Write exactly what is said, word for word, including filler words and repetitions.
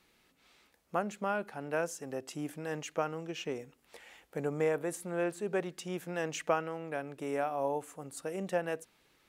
Manchmal kann das in der tiefen Entspannung geschehen. Wenn du mehr wissen willst über die tiefen Entspannung, dann gehe auf unsere Internetseite